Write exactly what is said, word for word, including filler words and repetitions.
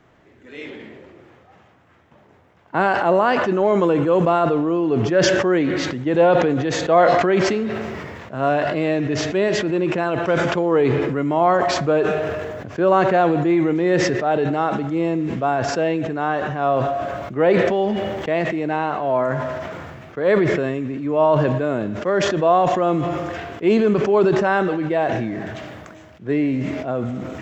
Good evening. I, I like to normally go by the rule of just preach, to get up and just start preaching uh, and dispense with any kind of preparatory remarks, but I feel like I would be remiss if I did not begin by saying tonight how grateful Kathy and I are for everything that you all have done. First of all, from even before the time that we got here, the uh,